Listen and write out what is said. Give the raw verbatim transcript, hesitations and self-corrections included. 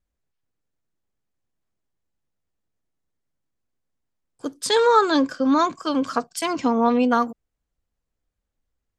그치만은 그만큼 값진 경험이라고.